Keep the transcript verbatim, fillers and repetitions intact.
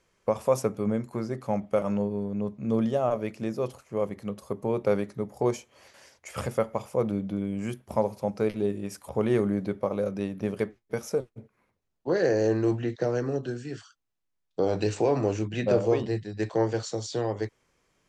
Parfois, ça peut même causer qu'on perd nos, nos, nos liens avec les autres, tu vois, avec notre pote, avec nos proches. Tu préfères parfois de, de juste prendre ton tel et scroller au lieu de parler à des, des vraies personnes. Ouais, on oublie carrément de vivre. Euh, des fois, moi, j'oublie Bah d'avoir oui. des, des, des conversations avec.